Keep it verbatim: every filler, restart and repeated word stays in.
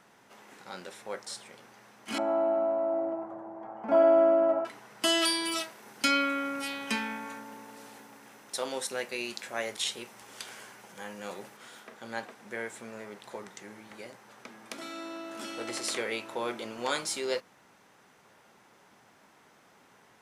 on the fourth string. It's almost like a triad shape. I don't know. I'm not very familiar with chord theory yet. So this is your A chord, and once you let